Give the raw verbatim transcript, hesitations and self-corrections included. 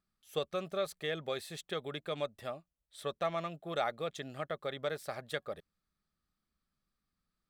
ସ୍ୱତନ୍ତ୍ର ସ୍କେଲ୍ ବୈଶିଷ୍ଟ୍ୟଗୁଡ଼ିକ ମଧ୍ୟ ଶ୍ରୋତାମାନଙ୍କୁ ରାଗ ଚିହ୍ନଟ କରିବାରେ ସାହାଯ୍ୟ କରେ ।